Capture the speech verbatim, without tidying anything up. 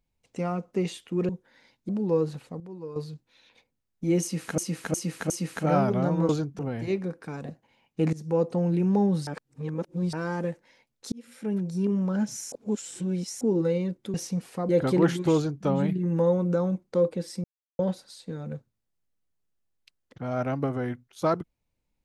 Tem uma textura fabulosa, fabulosa. E esse, fr- esse, fr- esse, fr- esse frango na Caramba, nojento, velho. manteiga, cara, eles botam um limãozinho, cara, que franguinho maçudo e suculento, assim, fab... e Fica aquele gostoso gostinho então, de hein? limão dá um toque assim, nossa senhora. Caramba, velho. Sabe